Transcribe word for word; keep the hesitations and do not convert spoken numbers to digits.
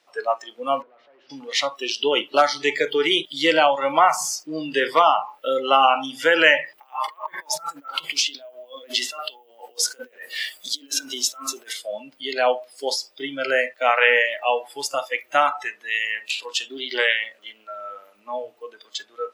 de la tribunal de la șaizeci și unu la șaptezeci și doi, la judecătorii, ele au rămas undeva la nivele aproape constante, dar totuși le-au înregistrat o, o scădere. Ele sunt instanțe de fond, ele au fost primele care au fost afectate de procedurile din nou cod de procedură